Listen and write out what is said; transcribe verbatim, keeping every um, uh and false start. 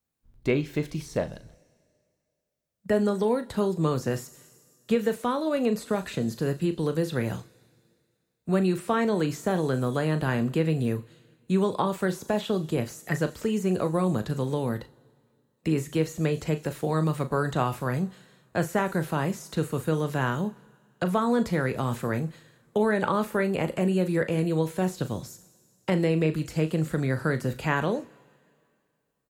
Day fifty-seven. Then the Lord told Moses, "Give the following instructions to the people of Israel. When you finally settle in the land I am giving you, you will offer special gifts as a pleasing aroma to the Lord. These gifts may take the form of a burnt offering, a sacrifice to fulfill a vow, a voluntary offering, or an offering at any of your annual festivals, and they may be taken from your herds of cattle,